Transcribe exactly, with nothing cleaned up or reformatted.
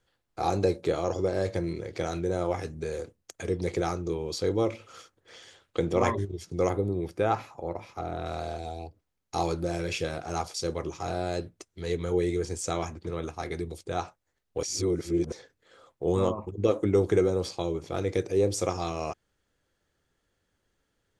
عندك اروح بقى، كان كان عندنا واحد آه، قريبنا كده عنده سايبر. كنت بروح اه. اجيب كنت بروح اجيب له المفتاح واروح آه، اقعد بقى يا باشا العب في السايبر لحد ما ما هو يجي مثلا الساعه واحدة اتنين ولا حاجه، دي المفتاح واسيبه الفريد اه. ونقضيها كلهم كده بقى انا واصحابي. فيعني كانت ايام صراحه